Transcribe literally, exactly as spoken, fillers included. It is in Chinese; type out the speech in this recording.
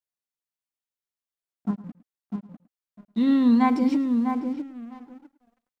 嗯嗯嗯，那真是